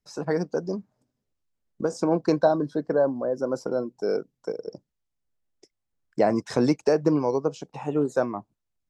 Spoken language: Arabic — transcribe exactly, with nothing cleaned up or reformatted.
نفس الحاجات اللي بتقدم، بس ممكن تعمل فكرة مميزة مثلا ت... ت... يعني تخليك تقدم الموضوع ده بشكل حلو يسمع.